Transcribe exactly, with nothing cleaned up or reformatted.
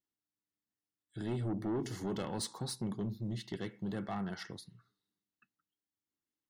Rehoboth wurde aus Kostengründen nicht direkt mit der Bahn erschlossen.